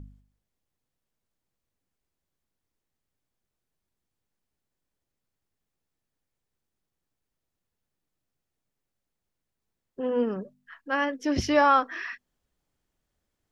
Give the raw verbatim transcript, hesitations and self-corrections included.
嗯，那就需要